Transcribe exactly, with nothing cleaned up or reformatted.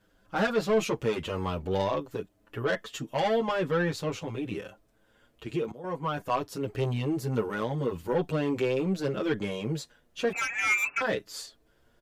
I have a social page on my blog that directs to all my various social media. To get more of my thoughts and opinions in the realm of role-playing games and other games, check out my sites.